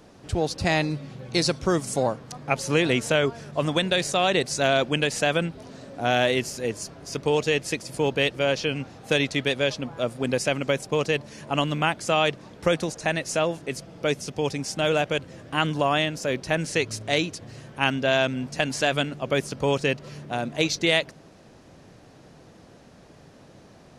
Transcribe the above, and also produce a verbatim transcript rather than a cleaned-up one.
Tools ten is approved for. Absolutely. So on the Windows side, it's uh, Windows seven. Uh, it's, it's supported, sixty-four bit version, thirty-two bit version of, of Windows seven are both supported. And on the Mac side, Pro Tools ten itself, it's both supporting Snow Leopard and Lion, so ten point six point eight and um, ten point seven are both supported. Um, H D X